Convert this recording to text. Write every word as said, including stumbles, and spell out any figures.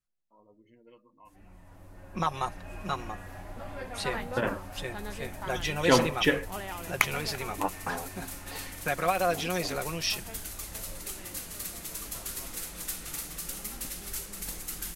No, la cucina della tua nonna. Mamma, mamma. Sì, eh. sì, sì. La genovese di mamma. La genovese di mamma. L'hai provata la genovese, la conosci?